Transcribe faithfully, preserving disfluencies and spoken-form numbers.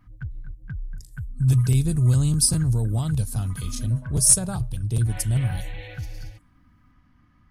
The David Williamson Rwanda Foundation was set up in David's memory.